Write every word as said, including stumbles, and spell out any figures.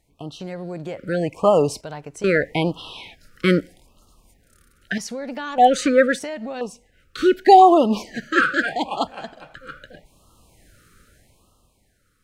and she never would get really close, but I could see her. And, and I swear to God, all she ever said was, keep going.